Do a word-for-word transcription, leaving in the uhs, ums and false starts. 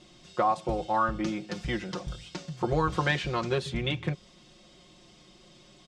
gospel, R and B, and fusion drummers. For more information on this unique